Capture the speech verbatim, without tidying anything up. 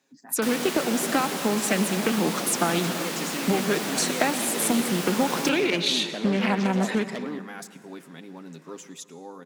Zur heutigen Ausgabe von Sensibel hoch zwei, wo heute es Sensibel hoch drei ist. Wir haben nämlich heute